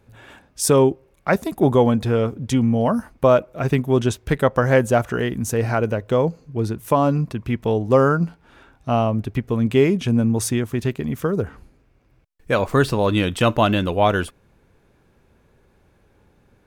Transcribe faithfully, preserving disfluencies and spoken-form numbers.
So I think we'll go into do more, but I think we'll just pick up our heads after eight and say, how did that go? Was it fun? Did people learn? Um, did people engage? And then we'll see if we take it any further. Yeah, well, first of all, you know, jump on in the waters.